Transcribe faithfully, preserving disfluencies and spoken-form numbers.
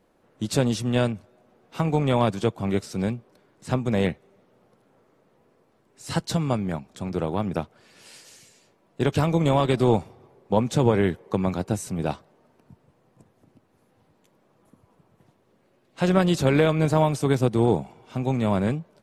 이천이십 년 한국 영화 누적 관객 수는 삼분의 일, 사천만 명 정도라고 합니다. 이렇게 한국 영화계도 멈춰버릴 것만 같았습니다. 하지만 이 전례 없는 상황 속에서도 한국 영화는